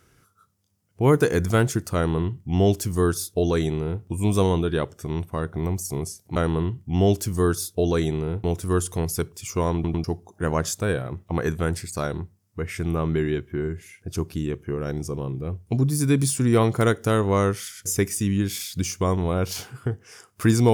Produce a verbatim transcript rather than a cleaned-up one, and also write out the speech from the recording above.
Bu arada Adventure Time'ın multiverse olayını uzun zamandır yaptığının farkında mısınız? Time'ın multiverse olayını, multiverse konsepti şu an çok revaçta ya. Ama Adventure Time başından beri yapıyor. Çok iyi yapıyor aynı zamanda. Bu dizide bir sürü yan karakter var. Seksi bir düşman var. Prisma